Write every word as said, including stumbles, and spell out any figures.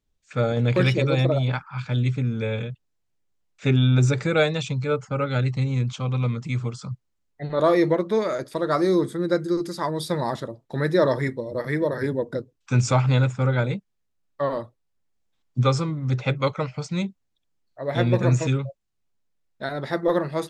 فانا كده خش يا كده باشا اتفرج يعني عليه. هخليه في ال- في الذاكره يعني، عشان كده اتفرج عليه تاني ان شاء الله لما تيجي فرصه. انا رايي برضو اتفرج عليه، والفيلم ده اديله تسعة ونص من عشرة، كوميديا رهيبه رهيبه رهيبه بجد. تنصحني انا اتفرج عليه؟ اه. انت اصلا بتحب اكرم حسني؟ انا بحب يعني اكرم حسني. تمثيله. يعني انا بحب اكرم حسني